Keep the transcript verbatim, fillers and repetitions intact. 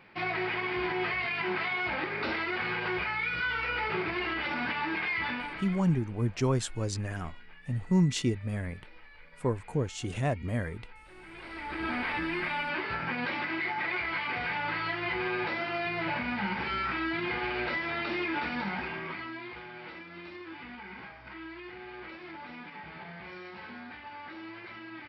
He wondered where Joyce was now, and whom she had married, for of course she had married.